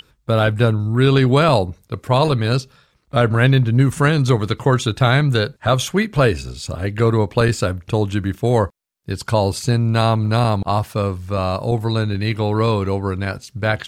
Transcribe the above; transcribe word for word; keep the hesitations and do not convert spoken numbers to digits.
but I've done really well. The problem is I've ran into new friends over the course of time that have sweet places. I go to a place I've told you before. It's called Sin Nam Nam off of uh, Overland and Eagle Road over in that back